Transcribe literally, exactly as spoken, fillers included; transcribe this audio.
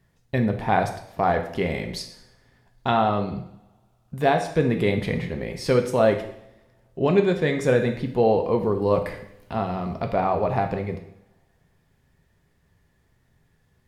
in the past five games. Um, that's been the game changer to me. So it's like one of the things that I think people overlook um, about what happening in